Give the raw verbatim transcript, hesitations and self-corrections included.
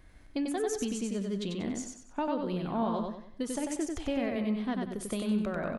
In some species of the genus, probably in all, the sexes pair and inhabit the same burrow.